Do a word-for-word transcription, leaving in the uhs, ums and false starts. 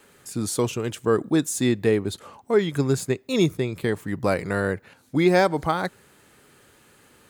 to The Social Introvert with Sid Davis, or you can listen to Anything Carefree Black Nerd. We have a podcast.